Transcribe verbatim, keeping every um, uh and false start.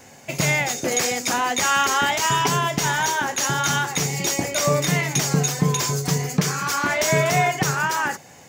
कैसे सजाया जाता है तुम्हें